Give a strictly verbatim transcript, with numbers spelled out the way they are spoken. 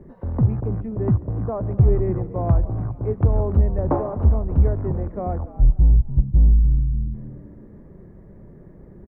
We can do this, something good in bars. It's all in the dust from the earth in the cars.